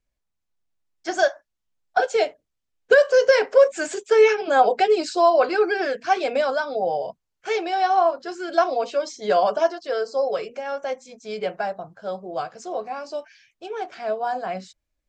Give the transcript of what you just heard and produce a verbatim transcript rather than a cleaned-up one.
就是而且对对对，不只是这样呢。我跟你说，我六日他也没有让我，他也没有要就是让我休息哦，他就觉得说我应该要再积极一点拜访客户啊。可是我跟他说，因为台湾来说。